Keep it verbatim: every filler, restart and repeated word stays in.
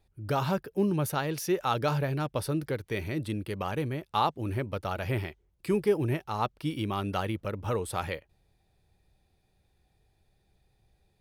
گاہک ان مسائل سے آگاہ رہنا پسند کرتے ہیں جن کے بارے میں آپ انہیں بتا رہے ہیں کیونکہ انہیں آپ کی ایمانداری پر بھروسا ہے۔